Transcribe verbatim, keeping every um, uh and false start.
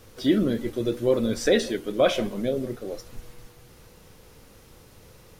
Активную и плодотворную сессию под вашим умелым руководством.